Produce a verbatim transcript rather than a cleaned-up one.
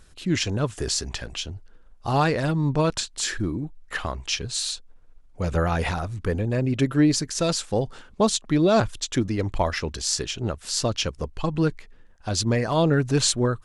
execution of this intention, I am but too conscious. Whether I have been in any degree successful must be left to the impartial decision of such of the public as may honor this work